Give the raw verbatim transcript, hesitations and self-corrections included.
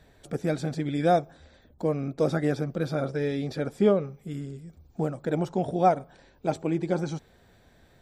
Especial sensibilidad con todas aquellas empresas de inserción y, bueno, queremos conjugar las políticas de sostenibilidad